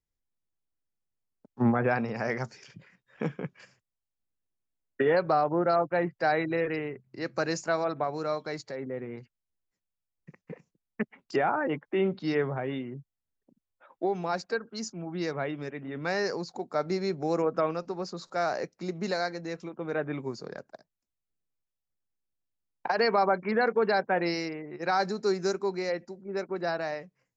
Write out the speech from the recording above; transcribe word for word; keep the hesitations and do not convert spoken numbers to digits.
मजा नहीं आएगा फिर। ये बाबूराव का स्टाइल है रे। ये परेश रावल बाबूराव का स्टाइल है रे। क्या एक्टिंग की है भाई। वो मास्टरपीस मूवी है भाई मेरे लिए। मैं उसको कभी भी बोर होता हूँ ना तो बस उसका एक क्लिप भी लगा के देख लूँ तो मेरा दिल खुश हो जाता है। अरे बाबा किधर को जाता रे। राजू तो इधर को गया है, तू किधर को जा रहा है।